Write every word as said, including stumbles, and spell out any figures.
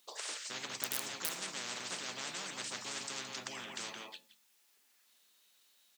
Ya que me estaría buscando, me agarró de la mano y me sacó de todo el tumulto.